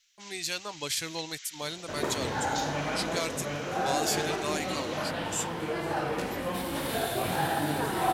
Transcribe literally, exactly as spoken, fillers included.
kullanmayacağından başarılı olma ihtimalini de bence artıyor. Çünkü artık bazı şeyleri daha iyi kavrayabiliyorsun.